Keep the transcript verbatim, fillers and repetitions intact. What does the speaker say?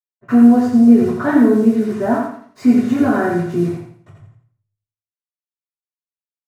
Amwas-nni d lqanun i tebda si lǧil ɣer lǧil.